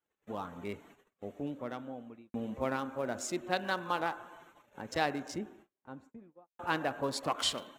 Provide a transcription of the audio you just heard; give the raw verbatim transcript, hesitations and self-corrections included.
bwange okunkolamu omulimu mpola mpola sitannamala akyali ki I'm still under construction